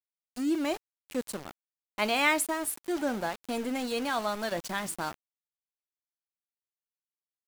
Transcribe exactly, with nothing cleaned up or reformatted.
İyi mi, kötü mü? Yani eğer sen sıkıldığında kendine yeni alanlar açarsan,